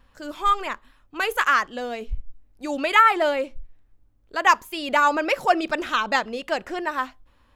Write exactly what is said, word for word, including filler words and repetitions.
คือห้องเนี่ยไม่สะอาดเลยอยู่ไม่ได้เลยระดับสี่ดาวมันไม่ควรมีปัญหาแบบนี้เกิดขึ้นนะคะ